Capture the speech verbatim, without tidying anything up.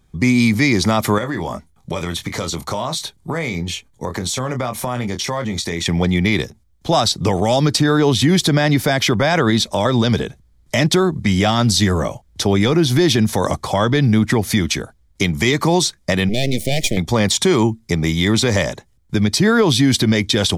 B E V is not for everyone, whether it's because of cost, range, or concern about finding a charging station when you need it. Plus, the raw materials used to manufacture batteries are limited. Enter Beyond Zero, Toyota's vision for a carbon-neutral future. In vehicles and in manufacturing plants, too, in the years ahead. The materials used to make just